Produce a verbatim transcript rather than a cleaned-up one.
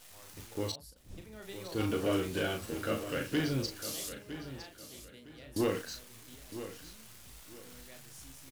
Of course, turned the volume down for copyright reasons. Works. Works.